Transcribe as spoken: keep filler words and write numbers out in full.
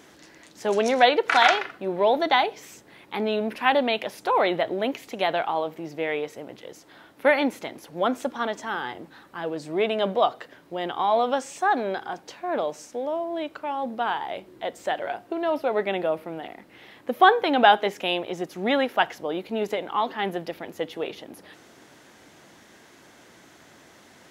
So when you're ready to play, you roll the dice and you try to make a story that links together all of these various images. For instance, once upon a time, I was reading a book when all of a sudden a turtle slowly crawled by, et cetera. Who knows where we're going to go from there? The fun thing about this game is it's really flexible. You can use it in all kinds of different situations.